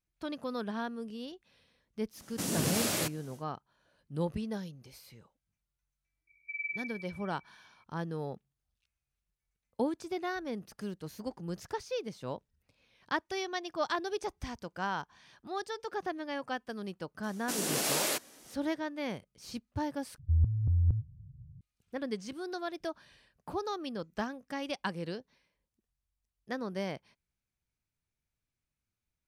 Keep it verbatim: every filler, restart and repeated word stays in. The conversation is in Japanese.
当にこのラー麦で作った麺っていうのが伸びないんですよ。なのでほらあのお家でラーメン作るとすごく難しいでしょ。あっという間にこうあ伸びちゃったとか、もうちょっと固めが良かったのにとかなるでしょ。それがね失敗がすなので自分の割と好みの段階で揚げる。なので